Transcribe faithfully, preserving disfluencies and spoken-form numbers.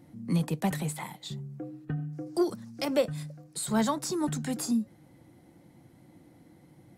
n'était pas très sage. Ou, eh ben, sois gentil, mon tout petit.